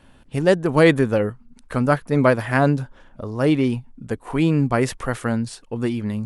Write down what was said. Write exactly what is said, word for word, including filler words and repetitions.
He led the way thither, conducting by the hand a lady, the queen by his preference of the evening,